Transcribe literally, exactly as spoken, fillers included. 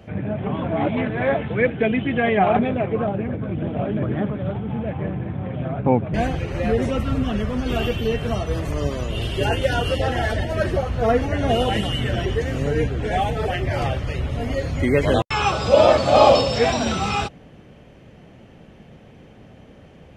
चली थी जाए यार, मैं लेके जा रहे ओके मेरी बात बनाने को मैं लाके प्ले करा रहा हूँ यार। ये आपके पास ठीक है सर।